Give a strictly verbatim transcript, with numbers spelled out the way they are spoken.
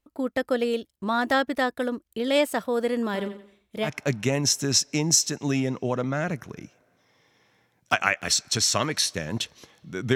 കൂട്ടക്കൊലയിൽ മാതാപിതാക്കളും ഇളയ സഹോദരന്മാരും against this instantly and automatically. I, I, to some extent,